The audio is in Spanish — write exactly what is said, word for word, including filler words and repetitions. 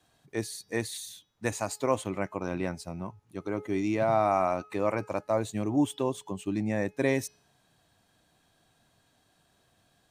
es, es desastroso el récord de Alianza, ¿no? Yo creo que hoy día quedó retratado el señor Bustos con su línea de tres.